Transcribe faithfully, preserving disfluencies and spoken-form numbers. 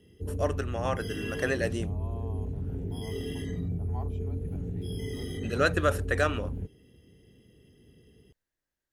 في ارض المعارض، المكان القديم. اه المعارض، انا ما اعرفش دلوقتي بقى فين. دلوقتي بقى في التجمع.